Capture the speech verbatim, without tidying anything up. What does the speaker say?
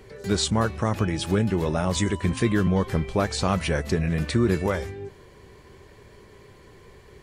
The Smart Properties window allows you to configure more complex objects in an intuitive way.